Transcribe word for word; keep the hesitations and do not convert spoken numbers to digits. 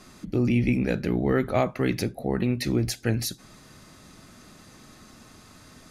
believing that their work operates according to its principles.